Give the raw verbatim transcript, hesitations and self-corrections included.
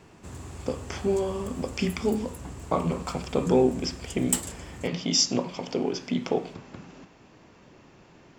but poor but people are not comfortable with him and he's not comfortable with people